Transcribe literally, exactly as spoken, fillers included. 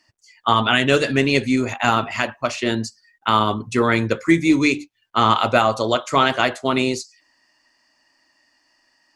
Um, and I know that many of you um, had questions um, during the preview week uh, about electronic I twenties.